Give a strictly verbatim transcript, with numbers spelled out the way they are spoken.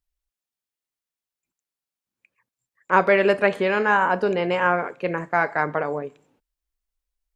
Ah, pero le trajeron a, a tu nene a que nazca acá en Paraguay.